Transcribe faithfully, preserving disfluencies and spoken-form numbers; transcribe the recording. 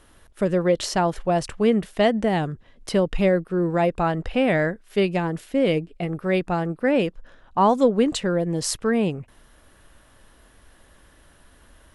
For the rich southwest wind fed them, till pear grew ripe on pear, fig on fig, and grape on grape, all the winter and the spring.